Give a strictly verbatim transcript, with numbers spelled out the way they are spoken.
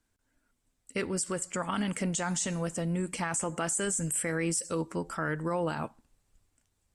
It was withdrawn in conjunction with a Newcastle Buses and Ferries Opal card rollout.